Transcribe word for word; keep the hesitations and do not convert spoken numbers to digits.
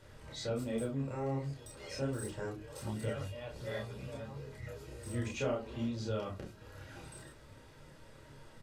Seven, eight of them? Um, seven or ten. Okay. Here's Chuck. He's, uh...